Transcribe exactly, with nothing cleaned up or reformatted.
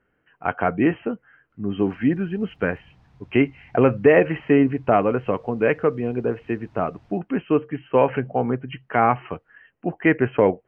A cabeça, nos ouvidos e nos pés. Okay? Ela deve ser evitada. Olha só, quando é que o Abianga deve ser evitado? Por pessoas que sofrem com aumento de cafa. Por quê, pessoal?